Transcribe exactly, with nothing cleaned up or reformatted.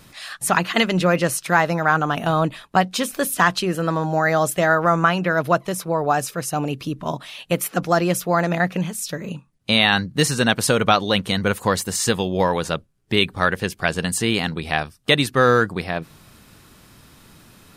So I kind of enjoy just driving around on my own. But just the statues and the memorials, they're a reminder of what this war was for so many people. It's the bloodiest war in American history. And this is an episode about Lincoln, but of course the Civil War was a big part of his presidency. And we have Gettysburg, we have